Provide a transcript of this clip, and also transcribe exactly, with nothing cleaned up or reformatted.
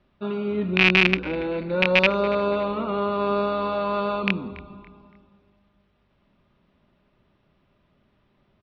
الْأَنَامِ